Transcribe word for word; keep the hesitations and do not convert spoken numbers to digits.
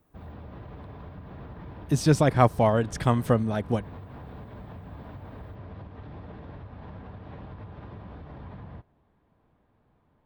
It's just, like, how far it's come from, like, what